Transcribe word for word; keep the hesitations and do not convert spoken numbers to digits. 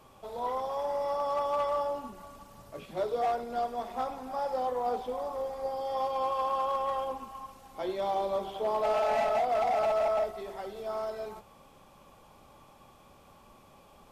الله أشهد أن محمدا رسول الله حي على الصلاة حي على الفلاح